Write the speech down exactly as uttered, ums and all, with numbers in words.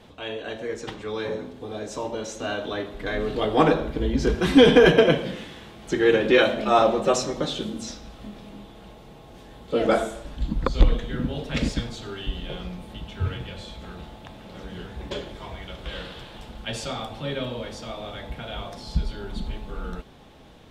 I, I think I said to Julie when I saw this that like I would I want it. Can I use it? It's a great idea. Uh, let's ask some questions. Yes. Back. So your multi-sensory um, feature, I guess, or whatever you're calling it up there. I saw Play-Doh. I saw a lot of cutouts, scissors, paper.